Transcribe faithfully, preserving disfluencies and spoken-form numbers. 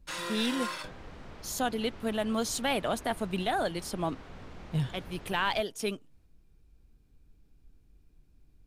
hele, så er det lidt på en eller anden måde svagt. Også derfor, vi lader lidt som om, ja. At vi klarer alting.